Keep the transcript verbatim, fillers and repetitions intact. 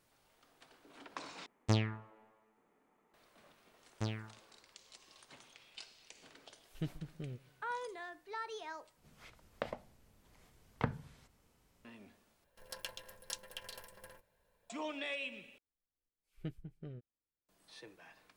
Oh no, bloody hell. Your name? Sinbad.